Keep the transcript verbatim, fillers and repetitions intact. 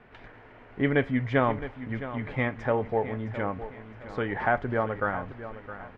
Even if you jump, you, you can't teleport when you jump, so you have to be on the ground.